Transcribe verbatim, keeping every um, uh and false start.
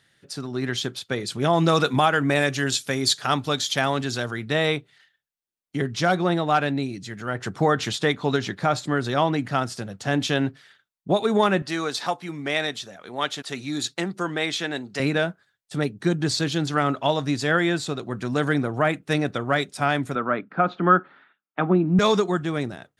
to the leadership space. We all know that modern managers face complex challenges every day. You're juggling a lot of needs. Your direct reports, your stakeholders, your customers, they all need constant attention. What we want to do is help you manage that. We want you to use information and data to make good decisions around all of these areas so that we're delivering the right thing at the right time for the right customer. And we know that we're doing that.